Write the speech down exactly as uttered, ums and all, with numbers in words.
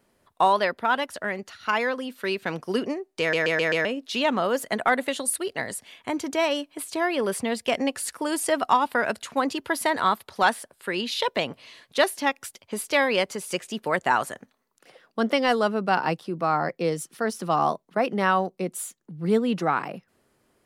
All their products are entirely free from gluten, dairy, G M Os, and artificial sweeteners. And today, Hysteria listeners get an exclusive offer of twenty percent off plus free shipping. Just text Hysteria to sixty-four thousand. One thing I love about I Q Bar is, first of all, right now it's really dry.